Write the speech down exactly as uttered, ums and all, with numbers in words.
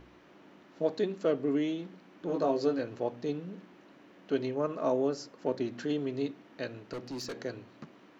fourteen February two thousand and fourteen twenty one hours forty three minutes and thirty Seconds